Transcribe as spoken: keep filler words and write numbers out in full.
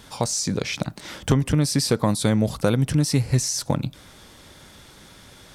خاصی داشتن. تو میتونستی سکانس‌های مختلف میتونستی حس کنی.